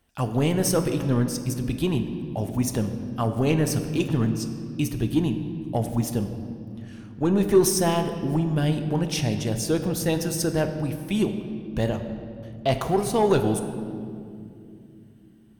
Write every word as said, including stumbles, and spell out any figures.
Awareness of ignorance is the beginning of wisdom. Awareness of ignorance is the beginning of wisdom. When we feel sad, we may want to change our circumstances so that we feel better. Our cortisol levels